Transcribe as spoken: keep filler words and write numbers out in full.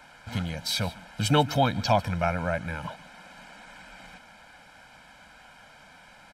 yet, so there's no point in talking about it right now.